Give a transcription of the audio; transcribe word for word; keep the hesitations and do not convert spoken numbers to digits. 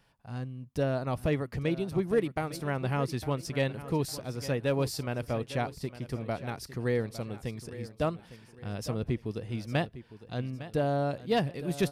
And uh, and our favourite comedians. We really bounced around the houses once again. Of course, as I say, there was some N F L chat, particularly talking about Nat's career and some of the things that he's done, uh, some of the people that he's met. And uh, yeah, it was just